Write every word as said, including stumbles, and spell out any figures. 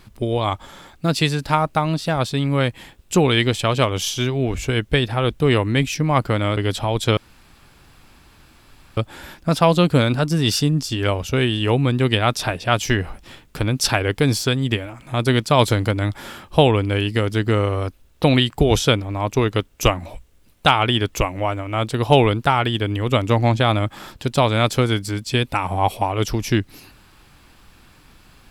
波啊。那其实他当下是因为做了一个小小的失误，所以被他的队友 Mick Schumacher 呢这个超车。那超车可能他自己心急了，所以油门就给他踩下去，可能踩得更深一点了。那这个造成可能后轮的一个这个动力过剩，然后做一个转大力的转弯，那这个后轮大力的扭转状况下呢，就造成他车子直接打滑滑了出去。